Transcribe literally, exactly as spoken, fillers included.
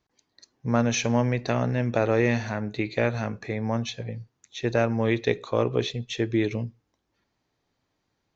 من و شما میتوانیم برای همدیگر همپیمان شویم، چه در محیط کار باشیم چه بیرون.